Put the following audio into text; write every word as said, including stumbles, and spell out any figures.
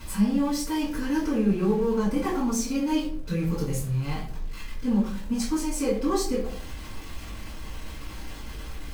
採用したいからという要望が出たかもしれないということですね。でも道子先生、どうして